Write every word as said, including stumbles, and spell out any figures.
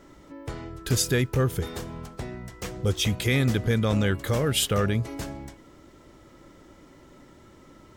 to stay perfect. But you can depend on their cars starting.